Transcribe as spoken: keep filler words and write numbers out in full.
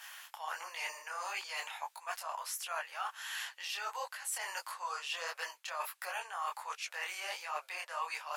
قانون نو ین حکومت استرالیا جبو کسین کو جبن جافکرنا کوچبری یا بیداوی ها